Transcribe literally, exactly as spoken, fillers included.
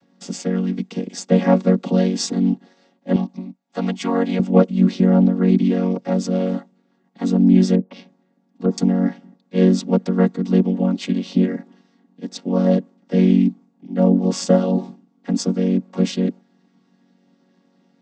necessarily the case. They have their place, and and the majority of what you hear on the radio as a as a music listener is what the record label wants you to hear. It's what they know will sell, and so they push it